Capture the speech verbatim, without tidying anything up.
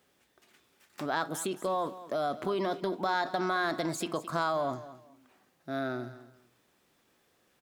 Ako siko uh, puino tu ba tama tan siko kao. Uh.